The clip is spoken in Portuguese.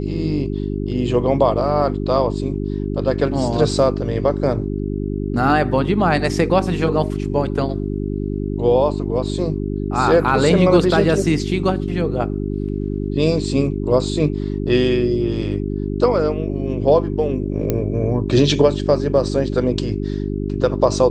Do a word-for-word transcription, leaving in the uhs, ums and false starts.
e, e jogar um baralho e tal, assim, pra dar aquela Nossa. desestressada também, é bacana. Não, é bom demais, né? Você gosta de jogar um futebol, então? Gosto, gosto sim. Ah, além de gostar de assistir, gosta de jogar. Sim, sim, gosto sim. E... Então, é um, um hobby bom, um, um, que a gente gosta de fazer bastante também, que, que dá pra passar o